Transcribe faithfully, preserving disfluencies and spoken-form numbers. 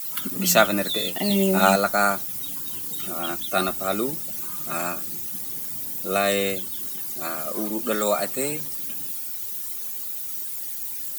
bisa bener ke uh, laka uh, tanah Palu uh, lai uh, urut delo ate